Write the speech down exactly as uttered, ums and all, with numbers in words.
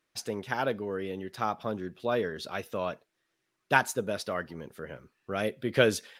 category in your top one hundred players, I thought that's the best argument for him, right? Because